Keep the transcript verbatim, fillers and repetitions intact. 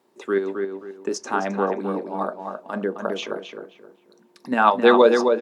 through this time where we are under pressure. Now, there was